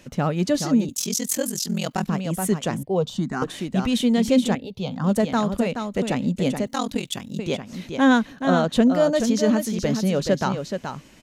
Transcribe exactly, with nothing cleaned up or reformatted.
条，也就是你其实车子是没有办法一次转过去的，你必须呢先转一点，然后再倒退，再转一点，再倒退转一点。那呃纯哥呢其实他自己本身有设导